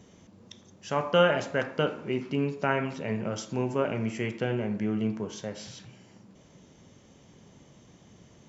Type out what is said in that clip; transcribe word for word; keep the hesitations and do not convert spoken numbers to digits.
shorter expected waiting times and a smoother administration and billing process